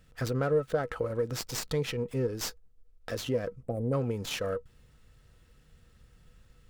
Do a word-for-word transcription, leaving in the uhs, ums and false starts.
As a matter of fact, however, this distinction is, as yet, by no means sharp.